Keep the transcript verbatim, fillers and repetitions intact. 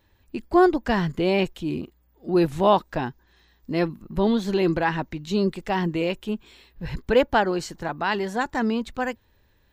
E quando Kardec o evoca, né, vamos lembrar rapidinho que Kardec preparou esse trabalho exatamente para